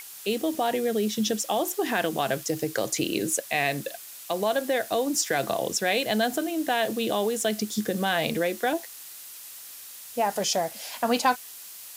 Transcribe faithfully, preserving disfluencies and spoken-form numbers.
able-bodied relationships also had a lot of difficulties and a lot of their own struggles, right? And that's something that we always like to keep in mind, right, Brooke? Yeah, for sure. And we talked